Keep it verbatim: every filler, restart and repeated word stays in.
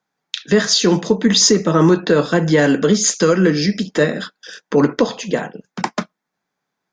Version propulsée par un moteur radial Bristol Jupiter pour le Portugal.